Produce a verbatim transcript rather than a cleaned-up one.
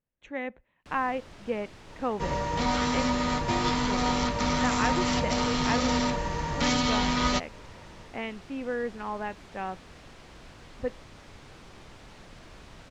trip, I get COVID. And now I was sick. I was pretty darn sick. And fevers and all that stuff. But